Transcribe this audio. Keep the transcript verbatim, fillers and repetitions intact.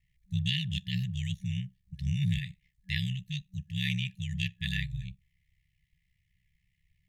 প্ৰবল বতাহ বৰষুণ ধুমুহাই তেওঁলোকক উটুৱাই নি কৰবাত পেলাইগৈ।